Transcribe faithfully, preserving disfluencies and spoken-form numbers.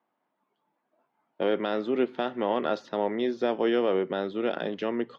و به منظور فهم آن از تمامی زوایا و به منظور انجام